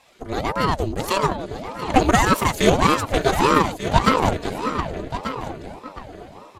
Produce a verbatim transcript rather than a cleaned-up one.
Programa de conducción. Nombre de estación de explotación.